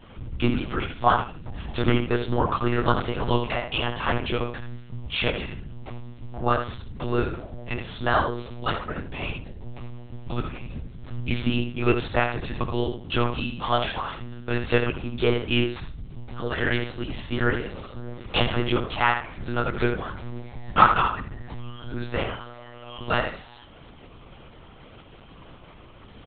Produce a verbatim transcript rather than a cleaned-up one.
Give me pretty flat. To make this more clear, let's take a look at anti-joke chicken. What's blue and it smells like red paint? Blue paint. You see, you would expect a typical jokey punchline, but instead what you get is hilariously serious. Anti-joke cat is another good one. Knock knock. Who's there? Lettuce.